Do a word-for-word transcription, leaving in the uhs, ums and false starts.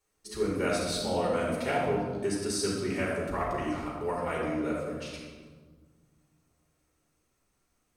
to invest a smaller amount of capital is to simply have the property more highly leveraged.